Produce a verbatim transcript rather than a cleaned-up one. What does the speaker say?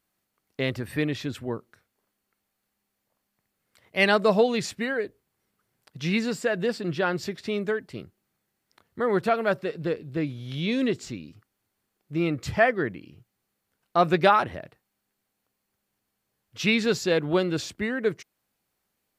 and to finish his work. And of the Holy Spirit, Jesus said this in John sixteen thirteen. Remember, we're talking about the, the, the unity, the integrity of the Godhead. Jesus said, when the Spirit of truth